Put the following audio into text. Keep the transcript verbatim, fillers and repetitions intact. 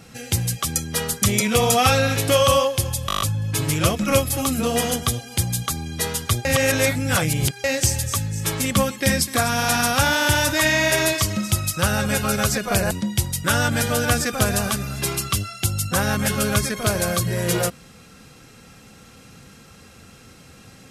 Ni lo alto, ni lo profundo, es ni potestades, nada me podrá separar, nada me podrá separar, nada me podrá separar de la